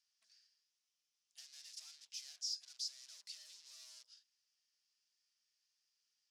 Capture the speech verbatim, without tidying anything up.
And then if I'm the Jets and I'm saying, okay, well,